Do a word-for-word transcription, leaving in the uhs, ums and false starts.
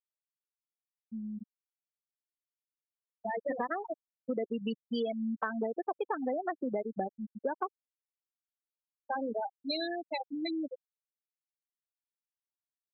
Ya sekarang sudah dibikin tangga itu, tapi tangganya masih dari batu juga Kak? Tangganya kayak semen gitu.